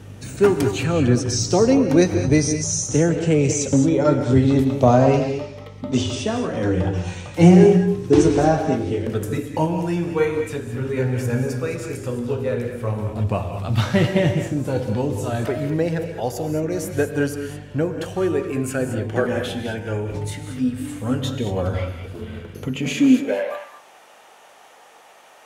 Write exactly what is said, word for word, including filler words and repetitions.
Filled with challenges, starting with this staircase. We are greeted by the shower area, and there's a bath in here. But the only way to really understand this place is to look at it from above. My hands can touch both sides. But you may have also noticed that there's no toilet inside the apartment. You actually gotta go to the front door, put your shoes back,